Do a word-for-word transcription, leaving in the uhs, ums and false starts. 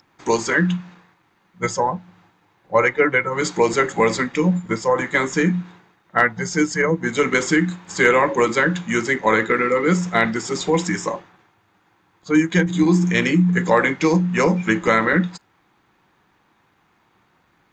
project, this all. Oracle Database Project version two, this all you can see. And this is here Visual Basic C R project using Oracle Database, and this is for C sharp. So you can use any according to your requirement.